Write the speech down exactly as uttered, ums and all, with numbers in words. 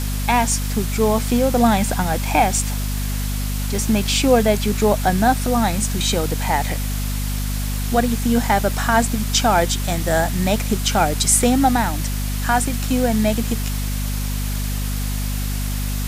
asked to draw field lines on a test, just make sure that you draw enough lines to show the pattern. What if you have a positive charge and a negative charge, same amount, positive Q and negative Q?